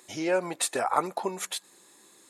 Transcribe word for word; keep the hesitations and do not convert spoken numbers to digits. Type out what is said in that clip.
Hier mit der Ankunft